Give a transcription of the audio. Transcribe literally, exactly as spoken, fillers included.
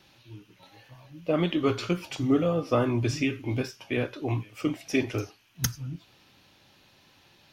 Damit übertrifft Müller seinen bisherigen Bestwert um fünf Zehntel.